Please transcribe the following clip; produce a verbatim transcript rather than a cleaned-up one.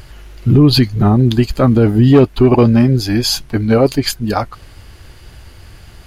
Lusignan liegt an der Via Turonensis, dem nördlichsten Jakobsweg.